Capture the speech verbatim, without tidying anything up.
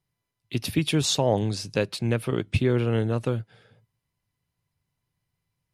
It features songs that never appeared on another